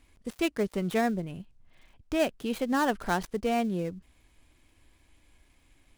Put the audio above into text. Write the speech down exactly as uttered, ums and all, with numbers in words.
The secret's in Germany. Dick, you should not have crossed the Danube."